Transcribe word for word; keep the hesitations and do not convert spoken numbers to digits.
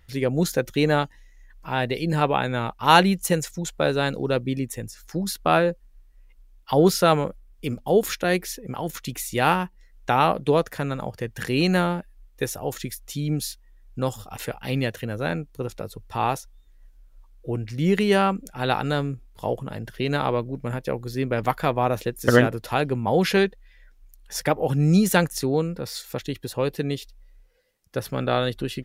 muss der Trainer äh, der Inhaber einer A-Lizenz Fußball sein oder B-Lizenz Fußball, außer im, Aufsteigs, im Aufstiegsjahr. Da, dort kann dann auch der Trainer des Aufstiegsteams noch für ein Jahr Trainer sein, betrifft also Paas und Liria. Alle anderen brauchen einen Trainer, aber gut, man hat ja auch gesehen, bei Wacker war das letztes okay. Jahr total gemauschelt. Es gab auch nie Sanktionen, das verstehe ich bis heute nicht, dass man da nicht durchgegangen